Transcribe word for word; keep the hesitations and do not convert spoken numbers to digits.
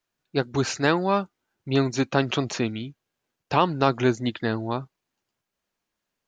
Jak błysnęła między tańczącymi, tam nagle zniknęła.